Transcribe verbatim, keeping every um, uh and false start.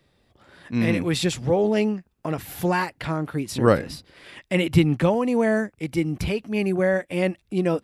Mm. And it was just rolling on a flat concrete surface. Right. And it didn't go anywhere. It didn't take me anywhere. And, you know,